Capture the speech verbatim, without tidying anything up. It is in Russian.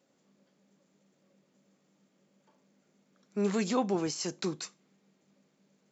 не выебывайся тут